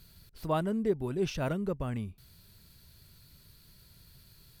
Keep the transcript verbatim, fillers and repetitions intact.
स्वानंदें बोले शार्ङगपाणी।